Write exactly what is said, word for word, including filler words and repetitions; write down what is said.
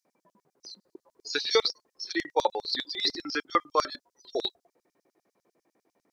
The first three bubbles you twist in the bird body float.